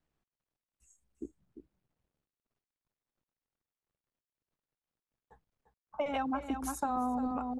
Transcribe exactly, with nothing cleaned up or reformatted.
É uma ficção.